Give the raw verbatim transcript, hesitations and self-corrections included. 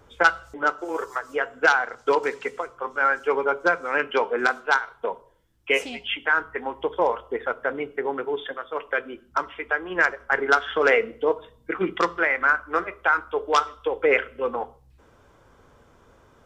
sa una forma di azzardo, perché poi il problema del gioco d'azzardo non è il gioco, è l'azzardo, che sì. è eccitante, molto forte, esattamente come fosse una sorta di anfetamina a rilascio lento, per cui il problema non è tanto quanto perdono,